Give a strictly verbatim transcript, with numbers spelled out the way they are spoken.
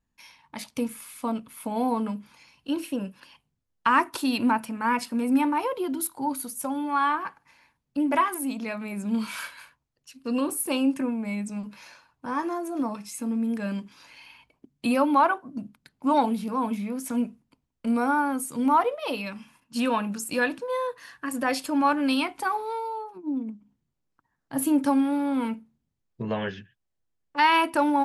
Acho que tem fon- fono, enfim. Aqui, matemática mesmo, e a maioria dos cursos são lá em Brasília mesmo, tipo, no centro mesmo, lá na Asa Norte, se eu não me engano. E eu moro longe, longe, viu? São umas uma hora e meia de ônibus. E olha que minha, a cidade que eu moro nem é tão, assim, tão, Longe. é, tão